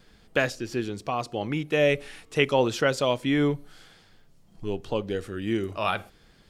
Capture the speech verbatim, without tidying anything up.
best decisions possible on meet day, take all the stress off you. A little plug there for you. Oh, I